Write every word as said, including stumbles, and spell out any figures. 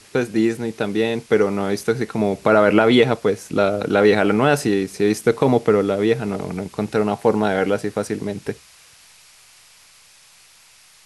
Pues Disney también, pero no he visto así como para ver la vieja, pues la, la vieja, la nueva sí, sí he visto cómo, pero la vieja no, no encontré una forma de verla así fácilmente.